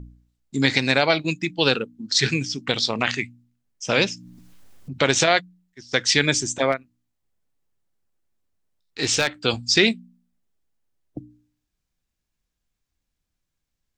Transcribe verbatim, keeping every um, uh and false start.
y me generaba algún tipo de repulsión de su personaje, ¿sabes? Me parecía que sus acciones estaban... Exacto, ¿sí?